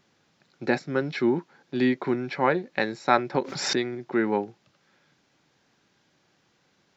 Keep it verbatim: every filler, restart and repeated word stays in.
Desmond Choo Lee Khoon Choy and Santokh Singh Grewal